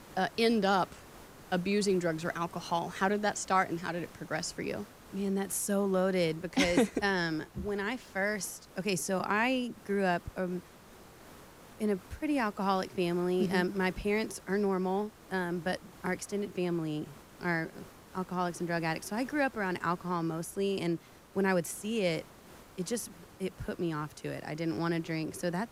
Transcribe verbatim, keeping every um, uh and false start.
uh, end up abusing drugs or alcohol? How did that start and how did it progress for you? Man, that's so loaded because um, when I first, okay, so I grew up um, in a pretty alcoholic family. Mm-hmm. Um, my parents are normal, um, but our extended family are alcoholics and drug addicts. So I grew up around alcohol mostly, and when I would see it, it just, it put me off to it. I didn't want to drink. So that